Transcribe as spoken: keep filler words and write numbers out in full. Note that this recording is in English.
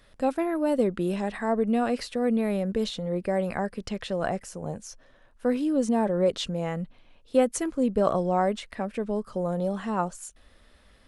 Governor Weatherby had harbored no extraordinary ambition regarding architectural excellence, for he was not a rich man. He had simply built a large, comfortable colonial house.